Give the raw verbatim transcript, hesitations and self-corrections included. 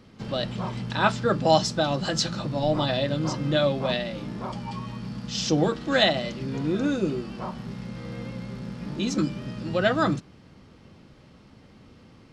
But after a boss battle that took up all my items, no way. Shortbread, ooh. These, whatever I'm